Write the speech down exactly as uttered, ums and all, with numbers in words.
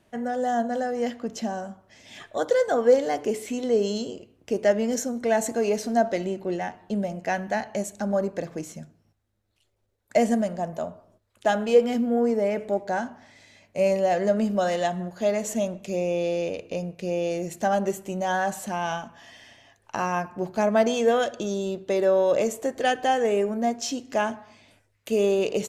No la, no la había escuchado. Otra novela que sí leí, que también es un clásico y es una película y me encanta, es Amor y Prejuicio. Esa me encantó. También es muy de época, eh, la- lo mismo de las mujeres en que, en que estaban destinadas a, a buscar marido, y, pero este trata de una chica que